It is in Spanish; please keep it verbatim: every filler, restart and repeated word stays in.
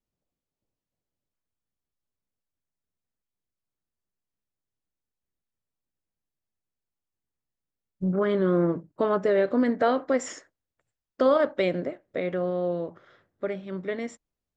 Bueno, como te había comentado, pues todo depende, pero por ejemplo en